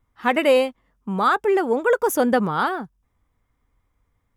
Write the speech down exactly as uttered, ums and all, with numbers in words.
அடடே, மாப்பிள்ளை உங்களுக்கும் சொந்தமா?